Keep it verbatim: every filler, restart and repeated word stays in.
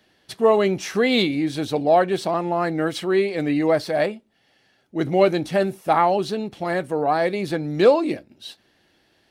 Growing Trees is the largest online nursery in the U S A, with more than ten thousand plant varieties and millions